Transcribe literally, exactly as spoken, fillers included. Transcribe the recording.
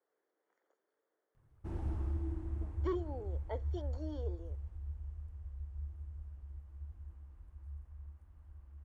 Дыни, офигели!